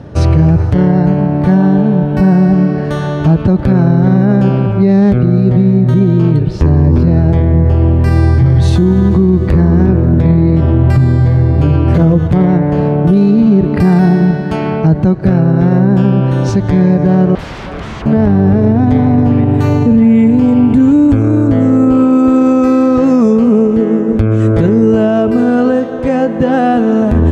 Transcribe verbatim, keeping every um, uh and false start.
Kata-kata ataukah hanya di bibir saja, sungguhkan rindu engkau pamirkan, ataukah sekedar rindu telah melekat dalam